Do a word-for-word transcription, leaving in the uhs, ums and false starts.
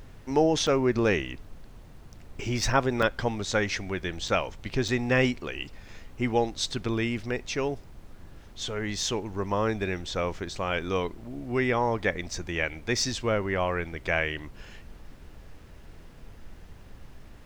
more so with Lee, he's having that conversation with himself, because innately he wants to believe Mitchell. So he's sort of reminding himself, it's like, look, we are getting to the end. This is where we are in the game.